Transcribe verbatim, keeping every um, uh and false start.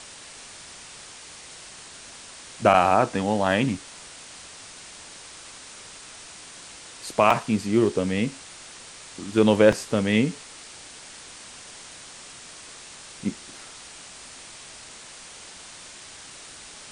Dá, tem online. Sparking Zero também. Xenoverse também.